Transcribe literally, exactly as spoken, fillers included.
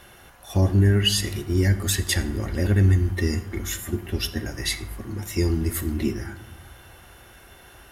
Horner seguiría cosechando alegremente los frutos de la desinformación difundida.